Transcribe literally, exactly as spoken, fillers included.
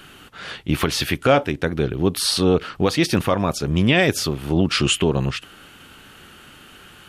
и фальсификаты и так далее. Вот с, у вас есть информация, меняется в лучшую сторону?